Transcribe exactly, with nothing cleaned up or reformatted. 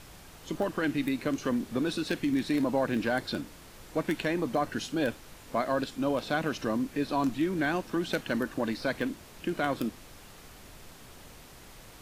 Support for M P B comes from the Mississippi Museum of Art in Jackson. What Became of Doctor Smith by artist Noah Satterstrom is on view now through September twenty-second, two thousand